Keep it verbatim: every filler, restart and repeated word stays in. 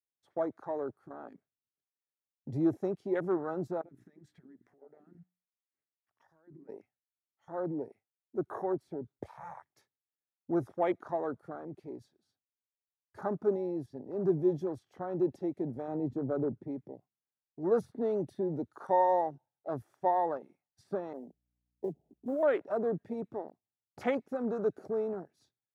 It's white-collar crime. Do you think he ever runs out of things to report on? Hardly. Hardly. The courts are packed with white-collar crime cases. Companies and individuals trying to take advantage of other people. Listening to the call of folly, saying, exploit other people. Take them to the cleaners.